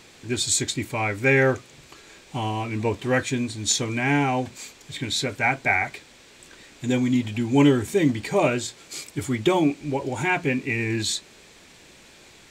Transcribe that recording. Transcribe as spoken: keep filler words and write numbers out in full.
This is sixty-five there uh, in both directions. And so now it's going to set that back. And then we need to do one other thing, because if we don't, what will happen is